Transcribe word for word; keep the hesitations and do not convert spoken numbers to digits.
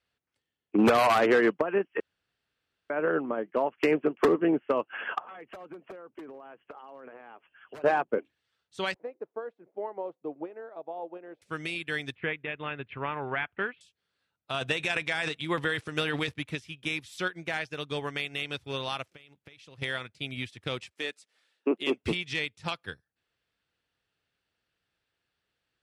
No, I hear you, but it's, it's better, and my golf game's improving. So, all right, so I was in therapy the last hour and a half. What happened? So I think the first and foremost, the winner of all winners for me during the trade deadline, the Toronto Raptors. Uh, they got a guy that you are very familiar with because he gave certain guys that'll go remain nameless with a lot of fame, facial hair on a team you used to coach fits in P J Tucker.